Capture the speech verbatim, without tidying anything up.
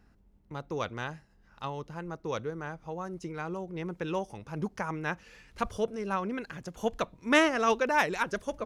มาตรวจมะเอาท่านมาตรวจด้วยมะเพราะว่าจริงๆแล้วโรคนี้มันเป็นโรคของพันธุกรรมนะถ้าพบในเรานี่มันอาจจะพบกับแม่เราก็ได้หรืออาจจะพบกับ